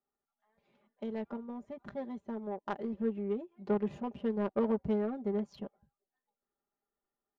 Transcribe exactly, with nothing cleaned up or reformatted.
Elle a commencé très récemment à évoluer dans le championnat européen des nations.